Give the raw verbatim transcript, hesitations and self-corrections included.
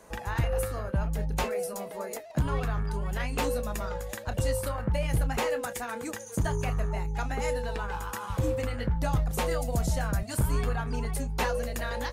I ain't slow it up, let the praise on for you. I know what I'm doing, I ain't losing my mind. I'm just so advanced, I'm ahead of my time. You stuck at the back, I'm ahead of the line. Even in the dark, I'm still gonna shine. You'll see what I mean in two thousand nine.